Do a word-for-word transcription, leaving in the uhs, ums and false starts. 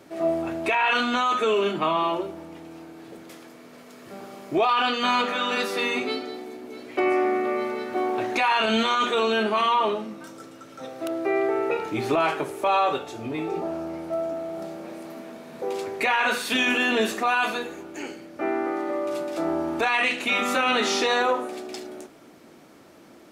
I got an uncle in Holland. What an uncle is he? I got an uncle in Holland. He's like a father to me. I got a suit in his closet that he keeps on his shelf.